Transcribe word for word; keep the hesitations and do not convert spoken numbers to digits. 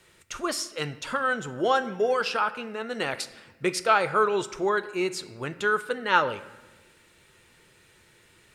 Twists and turns, one more shocking than the next, Big Sky hurtles toward its winter finale.